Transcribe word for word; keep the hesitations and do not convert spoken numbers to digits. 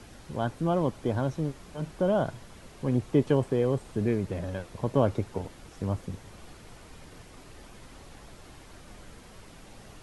まあ、集まろうっていう話になったら、もう日程調整をするみたいなことは結構しますね。